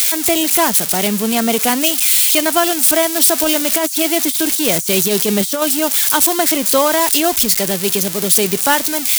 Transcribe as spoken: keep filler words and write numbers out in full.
Εν τελικά θα παρέμβουν οι Αμερικανοί για να βάλουν φρένο στα πολεμικά σχέδια της Τουρκίας σε Αιγαίο και Μεσόγειο, αφού μέχρι τώρα οι όποιες καταδίκες από το State Department